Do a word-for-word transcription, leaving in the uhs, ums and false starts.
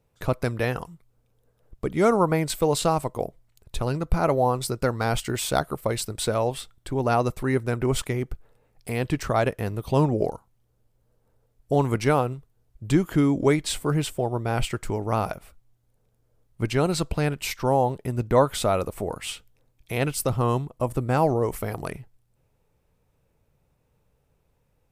cut them down. But Yoda remains philosophical, telling the Padawans that their masters sacrificed themselves to allow the three of them to escape and to try to end the Clone War. On Vajun, Dooku waits for his former master to arrive. Vajun is a planet strong in the dark side of the Force, and it's the home of the Malro family.